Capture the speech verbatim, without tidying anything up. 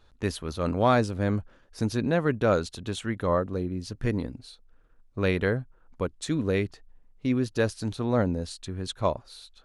This was unwise of him, since it never does to disregard ladies' opinions. Later, but too late, he was destined to learn this to his cost.